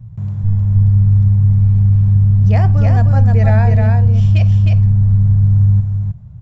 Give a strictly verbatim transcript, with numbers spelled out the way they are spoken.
Я был на подбирали.